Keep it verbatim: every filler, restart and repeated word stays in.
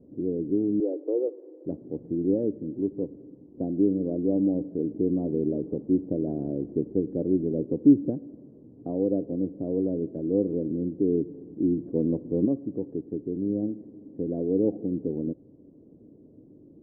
día de lluvia, todas las posibilidades, incluso también evaluamos el tema de la autopista, la, el tercer carril de la autopista. Ahora con esta ola de calor realmente y con los pronósticos que se tenían, se elaboró junto con el